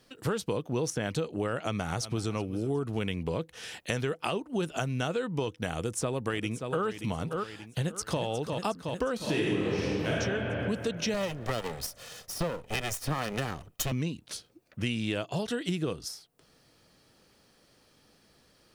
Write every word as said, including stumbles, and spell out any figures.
First book, Will Santa Wear a Mask, was an award-winning book, and they're out with another book now that's celebrating, celebrating Earth Month, Earth, and it's called, it's called, it's called A Birthday Adventure with the Jag Brothers. So it is time now to meet the uh, alter egos